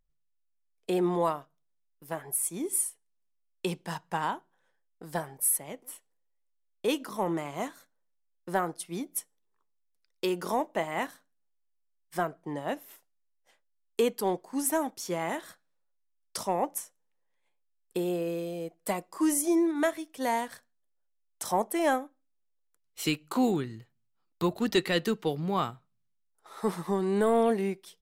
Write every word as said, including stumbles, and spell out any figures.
Et moi, vingt-six. Et papa, vingt-sept. Et grand-mère, vingt-huit. Et grand-père, vingt-neuf. Et ton cousin Pierre, trente. Et ta cousine Marie-Claire, trente et un. C'est cool. Beaucoup de cadeaux pour moi. Oh non, Luc.